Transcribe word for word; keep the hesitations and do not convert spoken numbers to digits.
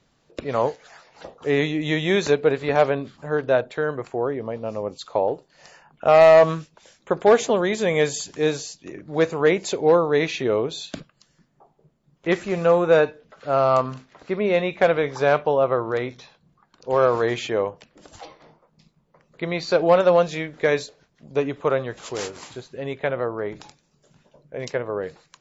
you know, you, you use it, but if you haven't heard that term before, you might not know what it's called. Um, proportional reasoning is, is with rates or ratios. If you know that, um, give me any kind of example of a rate or a ratio. Give me one of the ones you guys that you put on your quiz. Just any kind of a rate. Any kind of a rate.